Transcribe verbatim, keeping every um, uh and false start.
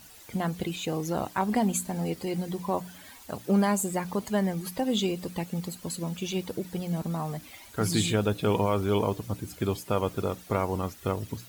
k nám prišiel z Afganistanu. Je to jednoducho u nás zakotvené v ústave, že je to takýmto spôsobom, čiže je to úplne normálne. Každý žiadateľ o azyl automaticky dostáva teda právo na zdravotnú